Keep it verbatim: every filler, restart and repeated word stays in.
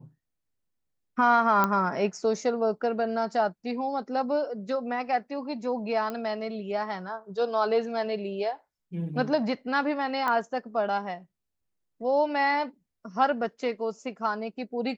हाँ हाँ हाँ, एक सोशल वर्कर बनना चाहती हूँ। मतलब जो मैं कहती हूँ कि जो ज्ञान मैंने लिया है ना, जो नॉलेज मैंने ली है, हम्म हम्म। मतलब जितना भी मैंने आज तक पढ़ा है, वो मैं हर बच्चे को सिखाने की पूरी